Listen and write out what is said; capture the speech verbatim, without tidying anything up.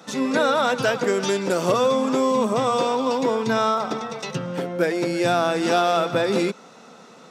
جناتك من هون وهونا بيا يا بي